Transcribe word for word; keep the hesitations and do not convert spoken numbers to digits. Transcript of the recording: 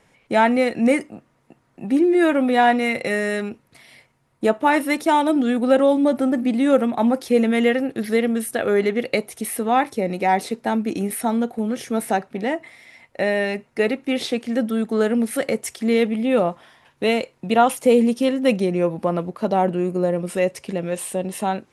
Yani ne bilmiyorum yani e, yapay zekanın duyguları olmadığını biliyorum ama kelimelerin üzerimizde öyle bir etkisi var ki hani gerçekten bir insanla konuşmasak bile e, garip bir şekilde duygularımızı etkileyebiliyor ve biraz tehlikeli de geliyor bu bana bu kadar duygularımızı etkilemesi. Hani sen